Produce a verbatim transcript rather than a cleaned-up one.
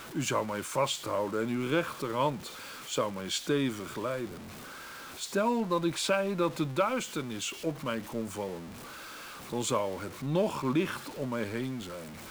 U zou mij vasthouden en uw rechterhand zou mij stevig leiden. Stel dat ik zei dat de duisternis op mij kon vallen, dan zou het nog licht om mij heen zijn.